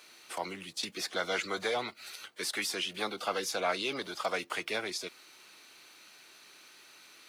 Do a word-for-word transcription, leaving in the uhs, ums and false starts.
Formule du type esclavage moderne, parce qu'il s'agit bien de travail salarié, mais de travail précaire. Et